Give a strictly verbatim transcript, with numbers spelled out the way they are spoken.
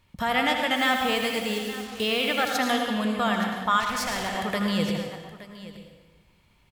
ഭരണഘടനാ ഭേദഗതിയിൽ ഏഴ് വർഷങ്ങൾക്ക് മുൻപാണ് പാഠശാല തുടങ്ങിയത്.